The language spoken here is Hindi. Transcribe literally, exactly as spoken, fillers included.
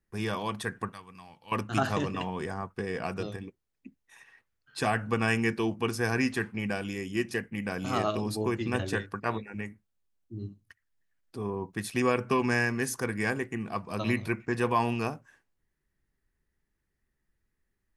भैया और चटपटा बनाओ और तीखा बनाओ, यहाँ पे आदत है। हाँ चाट बनाएंगे तो ऊपर से हरी चटनी डालिए, ये चटनी डालिए, हाँ, तो वो उसको भी इतना डालिए। चटपटा बनाने। हम्म, तो पिछली बार तो मैं मिस कर गया, लेकिन अब अगली हाँ ट्रिप पे जब आऊंगा